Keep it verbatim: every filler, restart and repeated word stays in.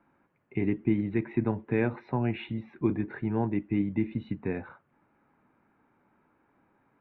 Et les pays excédentaires s'enrichissent au détriment des pays déficitaires.